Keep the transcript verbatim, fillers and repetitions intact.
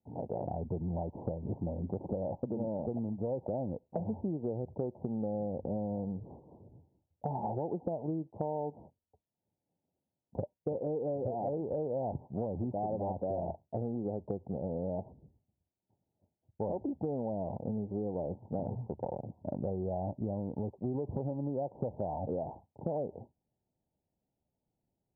Oh my God. I didn't like saying his name. Just uh, I didn't, yeah. didn't enjoy saying it. I think he was a head coach in the, um, oh, what was that league called? The A A F. A A F. Boy, he thought about that. I think he's a head coach in the A A F. Well, I hope he's doing well in his real life, not his football life. And they, uh, you know, look, we look for him in the X F L. Yeah. So,